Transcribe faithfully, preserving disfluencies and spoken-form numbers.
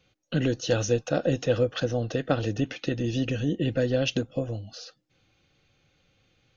Le tiers-état était représenté par les députés des vigueries et bailliages de Provence.